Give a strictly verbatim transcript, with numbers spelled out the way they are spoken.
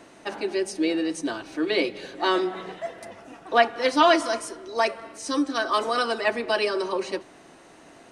have convinced me that it's not for me. Um, like, there's always, like, like, sometime on one of them, everybody on the whole ship